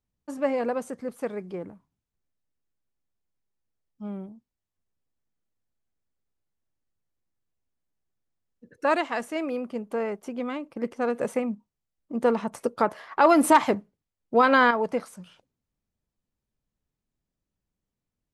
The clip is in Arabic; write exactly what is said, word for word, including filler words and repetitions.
بالنسبة هي لبست لبس الرجالة. مم. اقترح اسامي يمكن ت- تيجي معاك، ليك ثلاث اسامي. انت اللي حطيت القاعدة. او انسحب وانا وتخسر.